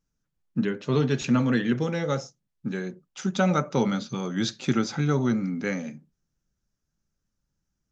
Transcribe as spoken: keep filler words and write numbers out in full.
이제 저도 이제 지난번에 일본에 갔, 이제 출장 갔다 오면서 위스키를 사려고 했는데,